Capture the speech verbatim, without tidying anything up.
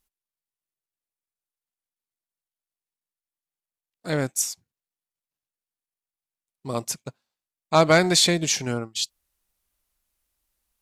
Evet. Mantıklı. Ha ben de şey düşünüyorum işte.